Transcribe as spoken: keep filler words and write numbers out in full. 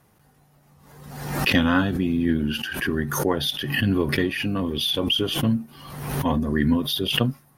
Can I be used to request invocation of a subsystem on the remote system?